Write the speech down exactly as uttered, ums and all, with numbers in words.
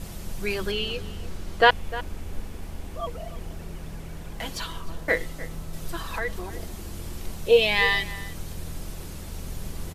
Really? That, that... It's hard. It's a hard moment. And